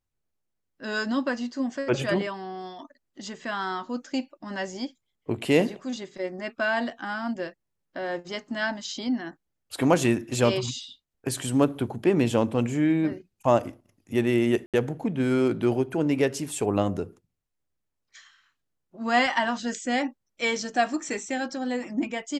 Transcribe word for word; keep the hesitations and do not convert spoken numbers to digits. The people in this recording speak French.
Euh, non, pas du tout. En fait, Pas je du suis tout? allée en... J'ai fait un road trip en Asie. Ok. Et du coup, j'ai fait Népal, Inde, euh, Vietnam, Chine. Parce que moi, j'ai j'ai Et entendu, je- excuse-moi de te couper, mais j'ai entendu, ouais. enfin, il y a des, il y a beaucoup de, de retours négatifs sur l'Inde. Ouais, alors je sais. Et je t'avoue que c'est ces retours lé- négatifs